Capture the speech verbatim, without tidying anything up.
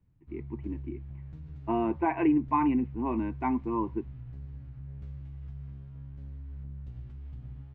跌，不停的跌。呃，在二零零八年的时候呢，当时候是